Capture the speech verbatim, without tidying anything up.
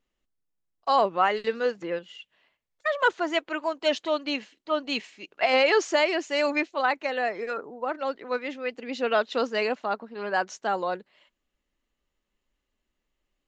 Oh, valha-me Deus. Estás-me a fazer perguntas tão, dif tão difíceis. É, eu sei, eu sei, eu ouvi falar que era. eu- o Arnold, uma vez uma entrevista ao Arnold Schwarzenegger a falar com a realidade de Stallone.